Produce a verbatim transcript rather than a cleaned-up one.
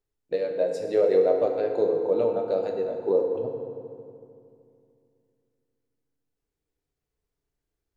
De verdad se llevaría una paca de Coca-Cola o una caja llena de Coca-Cola.